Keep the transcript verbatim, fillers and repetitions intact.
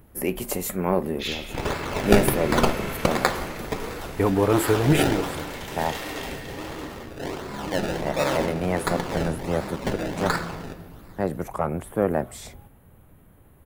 İki çeşme alıyorlar. Niye söylemediniz bana? Ya Boran söylemiş mi yoksa? Evet. Evi niye sattınız diye tutturunca mecbur kalmış söylemiş.